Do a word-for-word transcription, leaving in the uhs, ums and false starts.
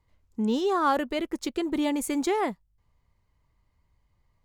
நீயா ஆறு பேருக்கு சிக்கன் பிரியாணி செஞ்ச?